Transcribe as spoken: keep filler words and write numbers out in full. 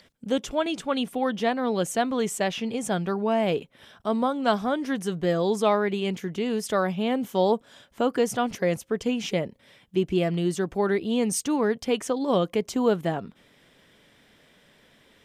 The twenty twenty-four General Assembly session is underway. Among the hundreds of bills already introduced are a handful focused on transportation. V P M News reporter Ian Stewart takes a look at two of them.